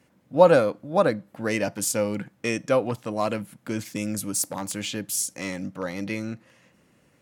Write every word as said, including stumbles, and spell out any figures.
What a what a great episode. It dealt with a lot of good things with sponsorships and branding.